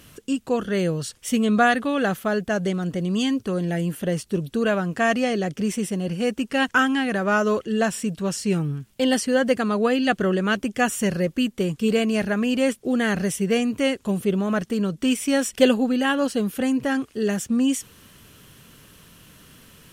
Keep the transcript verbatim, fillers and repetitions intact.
y correos. Sin embargo, la falta de mantenimiento en la infraestructura bancaria y la crisis energética han agravado la situación. En la ciudad de Camagüey, la problemática se repite. Kirenia Ramírez, una residente, confirmó a Martín Noticias que los jubilados enfrentan las mismas